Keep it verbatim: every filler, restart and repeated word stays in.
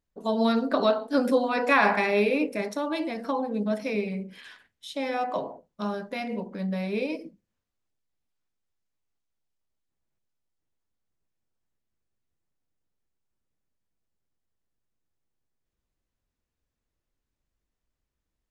Có muốn cậu có hứng thú với cả cái cái topic này không thì mình có thể share cậu ờ, tên của quyển đấy.